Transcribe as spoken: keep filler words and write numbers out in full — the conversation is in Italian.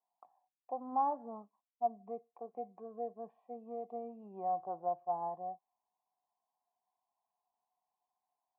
Tommaso m'ha detto che dovevo scegliere io cosa fare.